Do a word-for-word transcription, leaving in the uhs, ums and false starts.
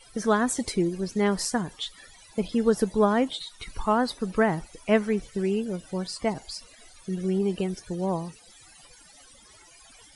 His lassitude was now such that he was obliged to pause for breath every three or four steps, and lean against the wall.